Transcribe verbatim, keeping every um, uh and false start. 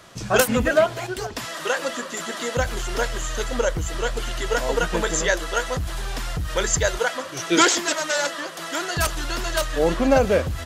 Bırakma, lan. Bırakma Türkiye'yi, Türkiye'yi bırakmıyorsun, bırakmıyorsun, sakın bırakmıyorsun, bırakma Türkiye'yi, bırakma, bırakma, Malisi geldi, bırakma. Malisi geldi, bırakma. Dön şimdi hemen Naci atlıyor, dön Naci atlıyor, dön Naci atlıyor. Orkun nerede?